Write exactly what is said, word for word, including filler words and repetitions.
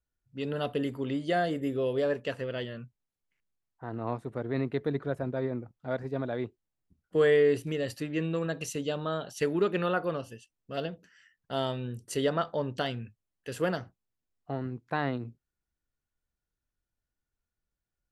viendo una peliculilla y digo, voy a ver qué hace Brian. Ah, no, súper bien. ¿En qué película se anda viendo? A ver si ya me la vi. Pues mira, estoy viendo una que se llama, seguro que no la conoces, ¿vale? Am, se llama On Time. ¿Te suena? On Time.